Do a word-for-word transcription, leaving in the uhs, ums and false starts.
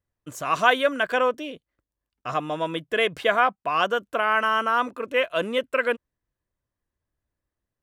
साहाय्यं न करोति? अहं मम मित्रेभ्यः पादत्राणानां कृते अन्यत्र गन्तुम्